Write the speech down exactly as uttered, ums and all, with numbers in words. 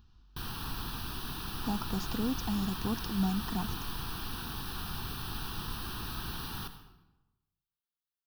как построить аэропорт в minecraft